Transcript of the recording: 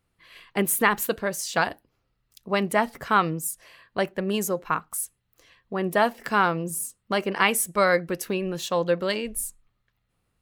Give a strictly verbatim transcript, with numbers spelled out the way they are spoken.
and snaps the purse shut. When death comes like the measlepox, when death comes like an iceberg between the shoulder blades,